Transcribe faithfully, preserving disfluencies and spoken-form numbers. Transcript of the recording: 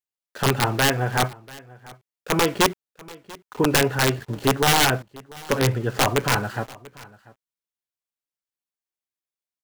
คำถามแรกนะครับทำไมคิดคุณแตงไทยถึงคิดว่าตัวเองถึงจะสอบไม่ผ่านนะครับ